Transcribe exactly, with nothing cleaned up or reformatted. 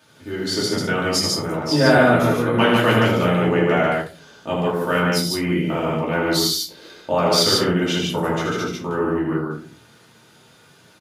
Whose system now needs something else. Yeah. My friend has done it way back. Um, we're friends. We, uh, when I was, while I was serving missions for my church, we were